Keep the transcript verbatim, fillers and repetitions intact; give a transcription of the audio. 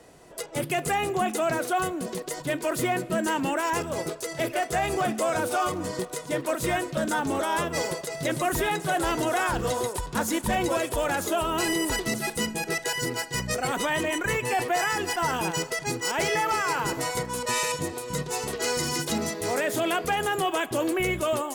Es que tengo el corazón cien por ciento enamorado. Es que tengo el corazón cien por ciento enamorado. cien por ciento enamorado, así tengo el corazón. Rafael Enrique Peralta, ahí le va. Por eso la pena no va conmigo.